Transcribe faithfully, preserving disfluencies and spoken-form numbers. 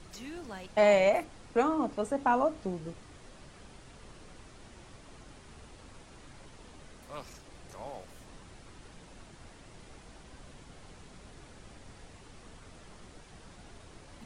É, pronto, você falou tudo. Ugh, golf.